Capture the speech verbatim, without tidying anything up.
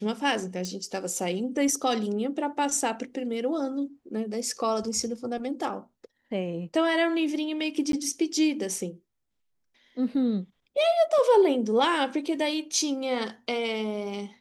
uma fase. Então, a gente estava saindo da escolinha para passar para o primeiro ano, né, da escola do ensino fundamental. Sei. Então, era um livrinho meio que de despedida, assim. Uhum. Eu tava lendo lá, porque daí tinha... é,